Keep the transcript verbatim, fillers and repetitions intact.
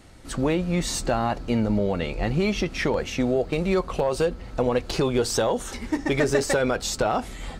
It's where you start in the morning, and here's your choice. You walk into your closet and want to kill yourself because there's so much stuff,